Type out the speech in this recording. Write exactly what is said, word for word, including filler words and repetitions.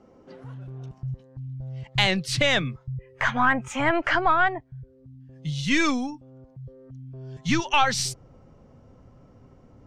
And Tim. Come on, Tim, come on. You, you are